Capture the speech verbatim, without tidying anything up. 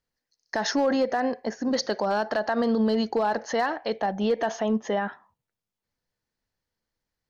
Kasu horietan ezinbestekoa da tratamendu medikua hartzea eta dieta zaintzea.